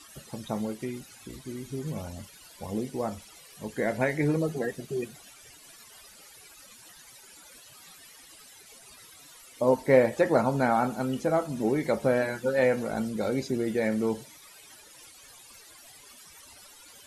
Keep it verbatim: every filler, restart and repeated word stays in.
song song với cái, cái, cái hướng là quản lý của anh. Ok, anh thấy cái hướng đó có vẻ cũng tuyệt. Ok, chắc là hôm nào anh anh set up buổi cà phê với em rồi anh gửi cái xê vê cho em luôn.